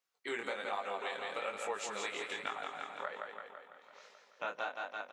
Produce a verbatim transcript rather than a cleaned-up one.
it would have been an auto win, but unfortunately it did not. Right, right, right, right. That, that, that, that.